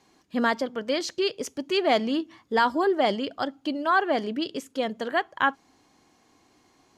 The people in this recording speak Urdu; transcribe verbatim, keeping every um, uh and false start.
ہماچل پردیش کی اسپتی ویلی، لاہول ویلی اور کنور ویلی بھی اس کے انترگت آتے